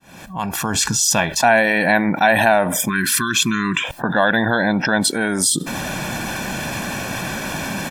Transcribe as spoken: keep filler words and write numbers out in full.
on first sight. I and I have my first note regarding her entrance is